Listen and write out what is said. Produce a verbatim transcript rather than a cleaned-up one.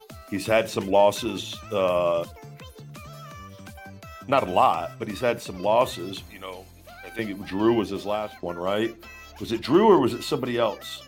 He's had some losses, uh, not a lot, but he's had some losses. You know, I think it, Drew was his last one, right? Was it Drew or was it somebody else?